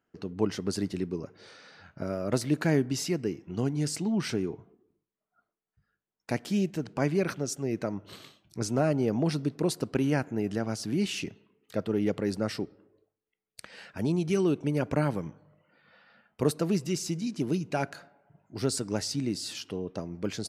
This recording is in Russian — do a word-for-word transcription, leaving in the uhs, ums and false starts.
чтобы больше бы зрителей было. Развлекаю беседой, но не слушаю. Какие-то поверхностные там знания, может быть, просто приятные для вас вещи, которые я произношу, они не делают меня правым. Просто вы здесь сидите, вы и так уже согласились, что там в большинстве